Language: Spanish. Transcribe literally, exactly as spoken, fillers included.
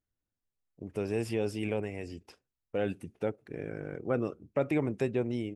Entonces sí o sí lo necesito. Pero el TikTok, eh, bueno, prácticamente yo ni,